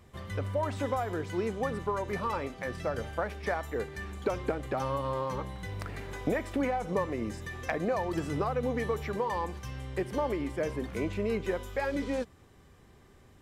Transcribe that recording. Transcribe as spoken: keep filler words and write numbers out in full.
The four survivors leave Woodsboro behind and start a fresh chapter. Dun dun dun. Next we have Mummies. And no, this is not a movie about your mom. It's mummies, as in ancient Egypt, bandages,